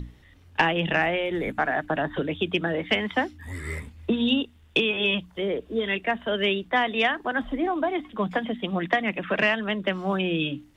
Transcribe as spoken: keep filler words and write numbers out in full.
a Israel para, para su legítima defensa. Y, este, y en el caso de Italia, bueno, se dieron varias circunstancias simultáneas que fue realmente muy,